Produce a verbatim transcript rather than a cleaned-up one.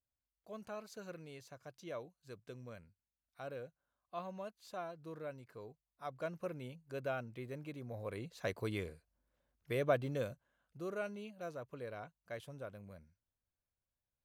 कन्धार सोहोरनि साखाथियाव जोबदोंमोन आरो अहमद शाह दुर्रानीखौ आफगानफोरनि गोदान दैदेनगिरि महरै सायख'यो, बेबादिनो दुर्रानि राजाफोलेरा गायसनजादोंमोन।